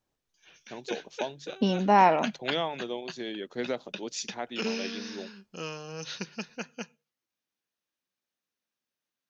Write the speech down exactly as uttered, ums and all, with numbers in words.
想走的方向。明白了。同样的东西也可以在很多其他地方来应用。嗯。